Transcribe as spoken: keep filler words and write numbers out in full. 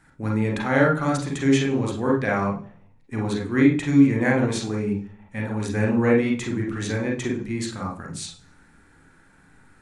When the entire Constitution was worked out, it was agreed to unanimously, and it was then ready to be presented to the Peace Conference.